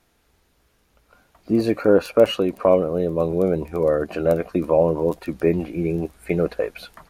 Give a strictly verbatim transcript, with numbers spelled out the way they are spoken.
These occur especially prominently among women who are genetically vulnerable to binge eating phenotypes.